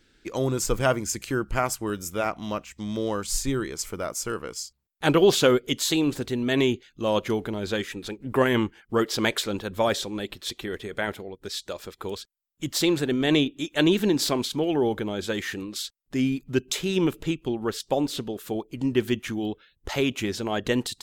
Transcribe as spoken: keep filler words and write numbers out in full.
the onus of having secure passwords that much more serious for that service. And also, it seems that in many large organizations, and Graham wrote some excellent advice on naked security about all of this stuff, of course, it seems that in many, and even in some smaller organizations, the the team of people responsible for individual pages and identity